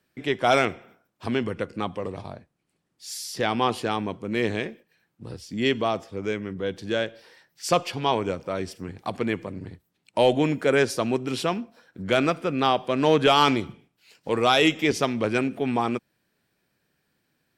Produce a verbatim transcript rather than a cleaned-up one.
के कारण हमें भटकना पड़ रहा है। श्यामा श्याम अपने हैं, बस ये बात हृदय में बैठ जाए, सब क्षमा हो जाता है इसमें, अपनेपन में। अवगुण करे समुद्र सम गनत ना अपनो जानी, और राई के सम भजन को मानत